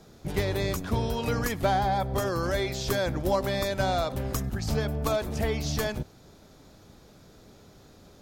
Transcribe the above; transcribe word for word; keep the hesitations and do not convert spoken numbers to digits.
Getting cooler, evaporation, warming up, precipitation.